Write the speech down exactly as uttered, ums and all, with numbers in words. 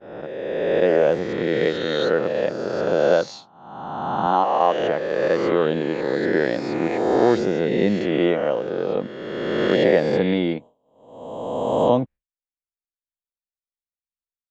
To me.